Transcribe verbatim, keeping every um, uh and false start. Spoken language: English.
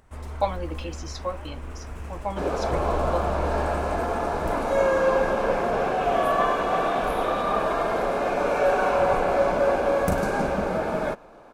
formerly the K C Scorpions, or formerly the Springfield Bulldogs.